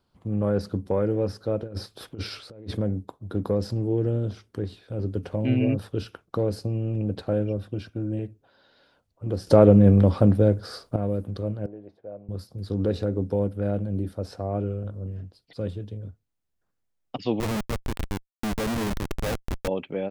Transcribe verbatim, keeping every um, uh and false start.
ein neues Gebäude, was gerade erst frisch, sage ich mal, gegossen wurde. Sprich, also Beton war Mhm. frisch gegossen, Metall war frisch gelegt. Und dass da dann eben noch Handwerksarbeiten dran erledigt werden mussten, so Löcher gebohrt werden in die Fassade und solche Dinge. Achso, wo dann die Wände gebaut werden.